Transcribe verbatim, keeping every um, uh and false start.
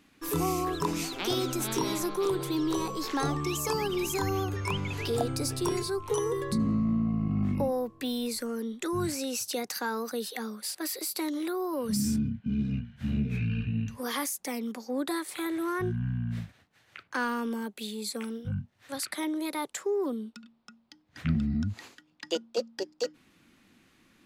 Geht es dir so gut wie mir? Ich mag dich sowieso. Geht es dir so gut? Oh, Bison, du siehst ja traurig aus. Was ist denn los? Du hast deinen Bruder verloren? Armer Bison, was können wir da tun?